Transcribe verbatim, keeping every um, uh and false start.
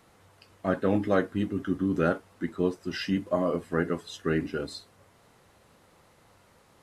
I don't like people to do that, because the sheep are afraid of strangers.